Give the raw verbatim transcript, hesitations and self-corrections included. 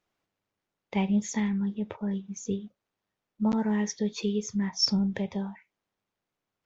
در این سرمای پاییزی ما را از دو چیز مصون بدار.